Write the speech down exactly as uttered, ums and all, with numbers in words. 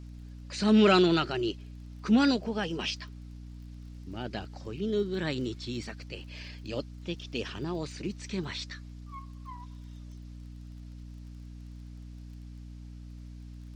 草むらの中に熊の子がいました。まだ子犬ぐらいに小さくて、寄ってきて鼻をすりつけました。